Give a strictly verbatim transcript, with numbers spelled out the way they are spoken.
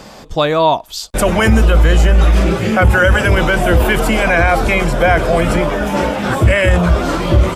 playoffs. To win the division after everything we've been through, fifteen and a half games back, Hoynesy, and